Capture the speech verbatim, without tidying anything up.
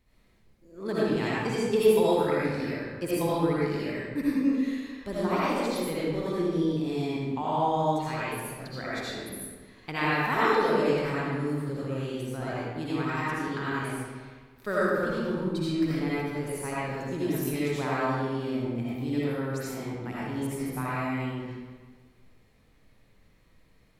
let me be honest, it's, it's over here. It's over here. But life has just been pulling me in all types of directions. And I found a way to kind of move with the waves, but, you know, I have to be honest, for people who do connect with this type of, you know, spirituality and, and universe and, like, things conspiring,